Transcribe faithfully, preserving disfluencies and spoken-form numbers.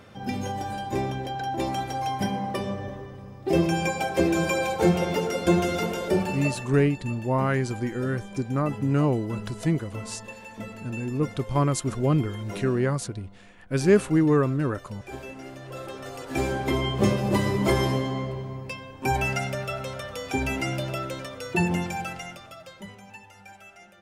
These great and wise of the earth did not know what to think of us, and they looked upon us with wonder and curiosity, as if we were a miracle.